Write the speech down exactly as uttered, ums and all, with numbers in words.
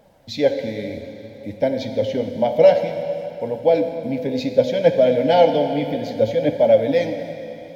Decías que, que están en situación más frágil, por lo cual mis felicitaciones para Leonardo, mis felicitaciones para Belén,